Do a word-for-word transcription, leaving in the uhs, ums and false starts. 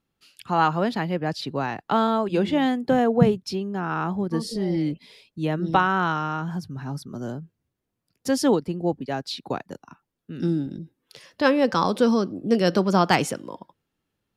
好啦，还会想一些比较奇怪，呃，有些人对味精啊，或者是盐巴啊，嗯、什么还有什么的，这是我听过比较奇怪的啦。嗯，嗯对啊，因为搞到最后那个都不知道带什么。